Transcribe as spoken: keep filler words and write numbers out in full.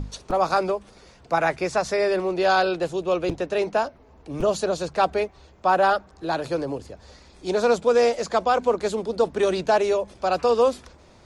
trabajando para que esa sede del Mundial de Fútbol veinte treinta no se nos escape para la región de Murcia. Y no se nos puede escapar porque es un punto prioritario para todos.